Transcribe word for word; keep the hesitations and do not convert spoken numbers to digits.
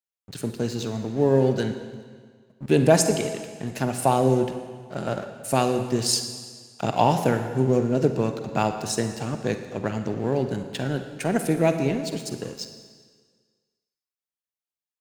different places around the world, and investigated and kind of followed uh, followed this uh, author who wrote another book about the same topic around the world, and trying to trying to figure out the answers to this.